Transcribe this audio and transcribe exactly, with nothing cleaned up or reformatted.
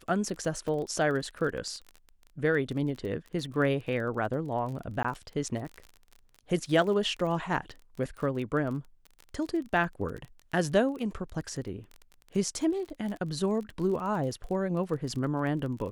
unsuccessful Cyrus Curtis. Very diminutive, his gray hair rather long abaft his neck. His yellowish straw hat, with curly brim, tilted backward, as though in perplexity. His timid and absorbed blue eyes poring over his memorandum book